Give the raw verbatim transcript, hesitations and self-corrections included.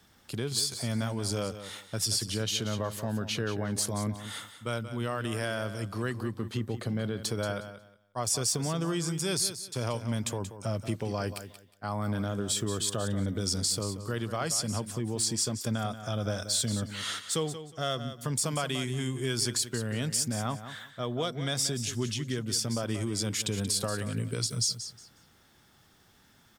And that was a that's a suggestion of our former chair, Wayne Sloan. But we already have a great group of people committed to that process. And one of the reasons is to help mentor uh, people like Alan and others who are starting in the business. So great advice, and hopefully we'll see something out, out of that sooner. So um, from somebody who is experienced now, uh, what message would you give to somebody who is interested in starting a new business?